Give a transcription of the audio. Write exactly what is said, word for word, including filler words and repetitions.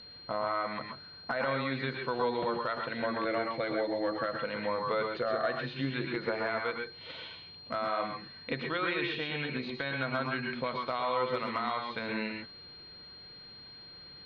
Um, I don't use it for World of Warcraft anymore because I don't play World of Warcraft anymore, but uh, I just use it because I have it. Um, it's really a shame that you spend a hundred plus dollars on a mouse and